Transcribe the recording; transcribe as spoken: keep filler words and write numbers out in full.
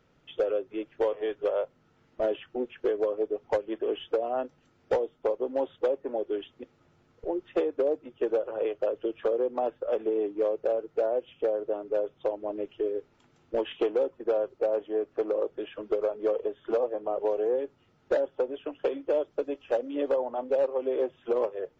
بیشتر از یک واحد و مشکوک به واحد خالی داشتن بازتاب مثبتی ما داشتیم. اون تعدادی که در حقیقت دچار مسئله یا در درج کردن در سامانه که مشکلاتی در درج اطلاعاتشون دارن یا اصلاح موارد، درصدشون خیلی درصد کمیه و اونم در حال اصلاحه.